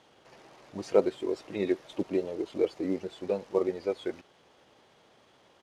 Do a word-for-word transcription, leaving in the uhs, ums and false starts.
Мы с радостью восприняли вступление государства Южный Судан в Организацию Объединенных Наций.